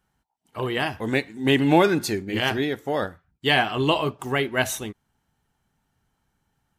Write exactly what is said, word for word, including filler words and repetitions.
Oh, yeah. Or may- maybe more than two, maybe yeah. three or four. Yeah, a lot of great wrestling.